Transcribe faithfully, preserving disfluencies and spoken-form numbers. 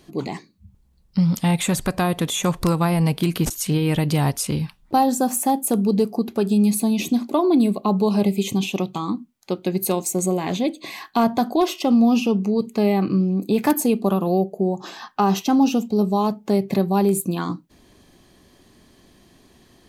буде. А якщо спитають, от що впливає на кількість цієї радіації? Перш за все, це буде кут падіння сонячних променів або географічна широта. Тобто від цього все залежить. А також ще може бути, яка це є пора року, а ще може впливати тривалість дня.